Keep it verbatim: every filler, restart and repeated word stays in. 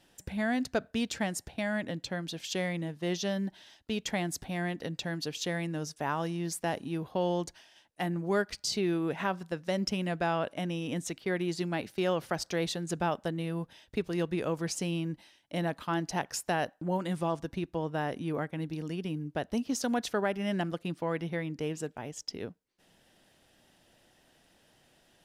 Transparent, but be transparent in terms of sharing a vision, be transparent in terms of sharing those values that you hold, and work to have the venting about any insecurities you might feel or frustrations about the new people you'll be overseeing in a context that won't involve the people that you are going to be leading. But thank you so much for writing in. I'm looking forward to hearing Dave's advice too.